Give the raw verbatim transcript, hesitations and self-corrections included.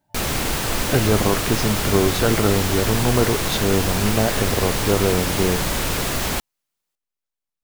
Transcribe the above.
El error que se introduce al redondear un número se denomina error de redondeo.